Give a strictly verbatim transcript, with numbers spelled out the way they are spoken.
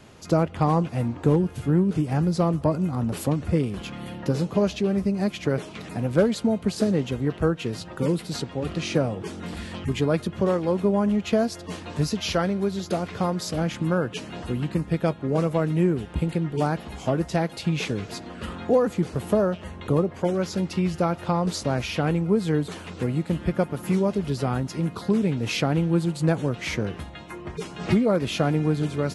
dot com and go through the Amazon button on the front page. It doesn't cost you anything extra, and a very small percentage of your purchase goes to support the show. Would you like to put our logo on your chest? Visit shining wizards dot com slash merch, where you can pick up one of our new pink and black Heart Attack t-shirts. Or if you prefer, go to pro wrestling tees dot com slash shining wizards, where you can pick up a few other designs, including the Shining Wizards Network shirt. We are the Shining Wizards Wrestling